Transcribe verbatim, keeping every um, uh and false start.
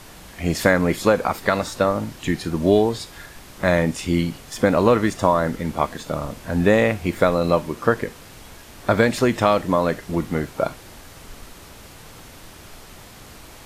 His family fled Afghanistan due to the wars, and he spent a lot of his time in Pakistan, and there he fell in love with cricket. Eventually Taj Malik would move back.